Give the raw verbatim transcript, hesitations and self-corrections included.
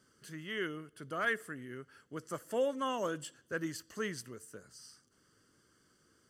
to you, to die for you, with the full knowledge that he's pleased with this.